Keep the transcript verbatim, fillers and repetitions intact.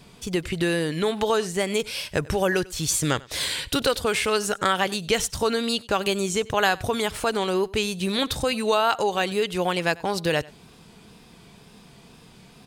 depuis de nombreuses années pour l'autisme. Tout autre chose, un rallye gastronomique organisé pour la première fois dans le haut pays du Montreuillois aura lieu durant les vacances de la